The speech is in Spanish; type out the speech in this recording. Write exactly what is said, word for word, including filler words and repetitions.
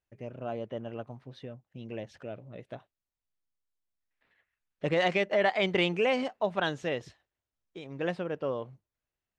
Qué rabia tener la confusión. Inglés, claro, ahí está. Es que, es que era entre inglés o francés. Inglés sobre todo.